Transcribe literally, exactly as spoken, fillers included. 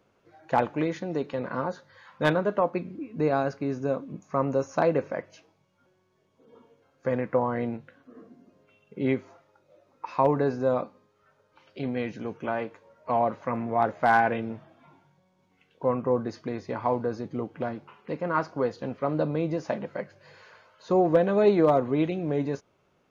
calculation they can ask. The another topic they ask is the from the side effects, phenytoin, if how does the image look like, or from warfarin, control dysplasia, how does it look like. They can ask question from the major side effects. So whenever you are reading major